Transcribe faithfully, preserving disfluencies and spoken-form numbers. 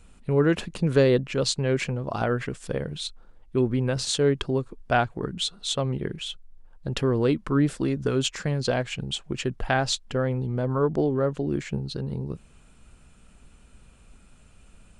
In order to convey a just notion of Irish affairs, it will be necessary to look backwards some years, and to relate briefly those transactions which had passed during the memorable revolutions in England.